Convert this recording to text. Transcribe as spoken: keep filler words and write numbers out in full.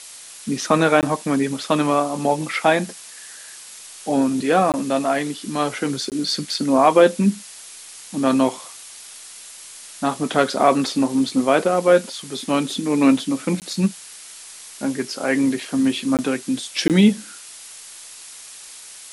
in die Sonne reinhocken, wenn die Sonne mal am Morgen scheint. Und ja, und dann eigentlich immer schön bis siebzehn Uhr arbeiten und dann noch nachmittags, abends noch ein bisschen weiterarbeiten, so bis neunzehn Uhr, neunzehn Uhr fünfzehn. Dann geht es eigentlich für mich immer direkt ins Gymi.